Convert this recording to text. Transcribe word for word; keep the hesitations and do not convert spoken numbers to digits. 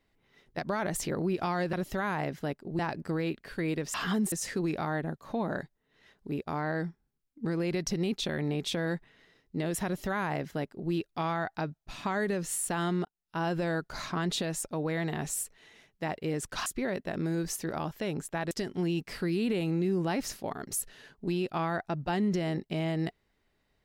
that brought us here. We are that thrive, like that great creative sense is who we are at our core. We are related to nature. Nature knows how to thrive. Like we are a part of some other conscious awareness that is spirit that moves through all things, that is instantly creating new life forms. We are abundant in